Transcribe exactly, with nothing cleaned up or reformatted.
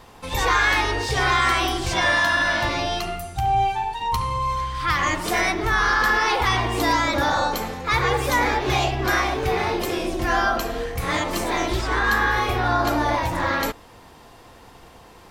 Shine, shine, shine. Hudson high, Hudson low. Hudson make my panties grow. Hudson shine all the time.